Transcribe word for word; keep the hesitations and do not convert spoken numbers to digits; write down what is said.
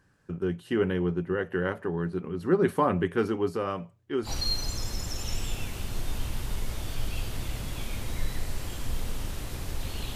the Q and A with the director afterwards, and it was really fun because it was um it was